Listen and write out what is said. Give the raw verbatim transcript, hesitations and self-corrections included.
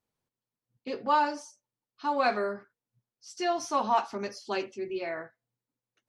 It was, however, still so hot from its flight through the air.